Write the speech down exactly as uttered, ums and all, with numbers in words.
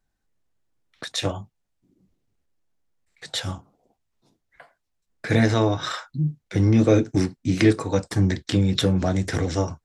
그쵸, 그쵸. 그래서 하, 맨유가 우- 이길 것 같은 느낌이 좀 많이 들어서